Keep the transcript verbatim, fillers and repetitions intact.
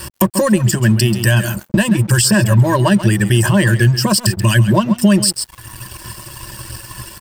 According to Indeed data, ninety percent are more likely to be hired and trusted by one point